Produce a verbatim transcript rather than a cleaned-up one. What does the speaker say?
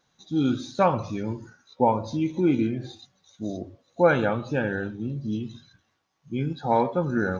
字尚行，广西桂林府灌阳县人，民籍，明朝政治人物。